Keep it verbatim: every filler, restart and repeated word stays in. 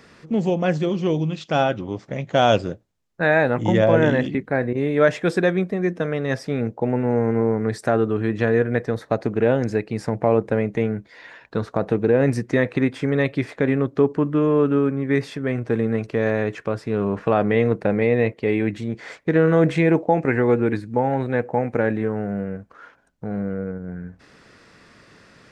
não vou mais ver o jogo no estádio, vou ficar em casa. É, não E acompanha, né? aí, Fica ali. Eu acho que você deve entender também, né? Assim, como no, no, no estado do Rio de Janeiro, né? Tem uns quatro grandes, aqui em São Paulo também tem, tem uns quatro grandes, e tem aquele time, né? Que fica ali no topo do, do investimento ali, né? Que é, tipo assim, o Flamengo também, né? Que aí o dinheiro, querendo ou não, o dinheiro compra jogadores bons, né? Compra ali um, um